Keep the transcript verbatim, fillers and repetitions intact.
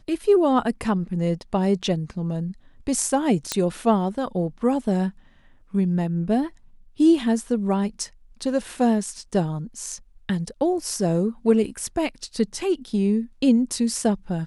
If you are accompanied by a gentleman besides your father or brother, remember he has the right to the first dance, and also will expect to take you in to supper.